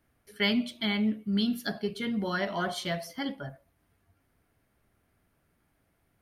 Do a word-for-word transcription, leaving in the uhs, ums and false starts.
French and means a kitchen boy or chef's helper.